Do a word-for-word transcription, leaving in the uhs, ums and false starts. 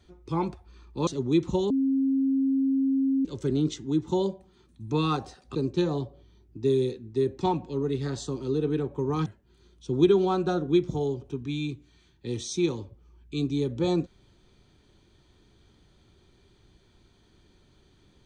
pump, also a whip hole of an inch whip hole, but you can tell the the pump already has some a little bit of corrosion. So we don't want that whip hole to be a seal. In the event